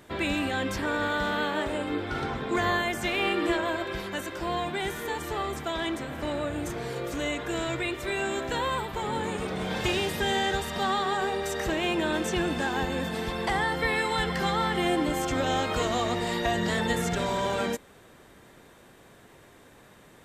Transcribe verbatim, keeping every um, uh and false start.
Beyond time, rising up as a chorus of souls finds a voice, flickering through the void. These little sparks cling on to life, everyone caught in the struggle, and then the storm.